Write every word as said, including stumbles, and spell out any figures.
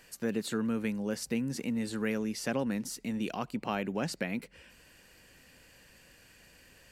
that it's removing listings in Israeli settlements in the occupied West Bank.